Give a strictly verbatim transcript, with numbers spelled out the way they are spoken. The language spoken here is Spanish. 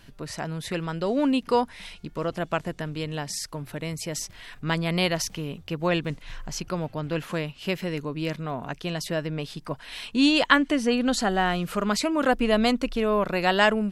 pues anunció el mando único y por otra parte también las conferencias mañaneras que, que vuelven, así como cuando él fue jefe de gobierno aquí en la Ciudad de México. Y antes de irnos a la información, muy rápidamente quiero regalar un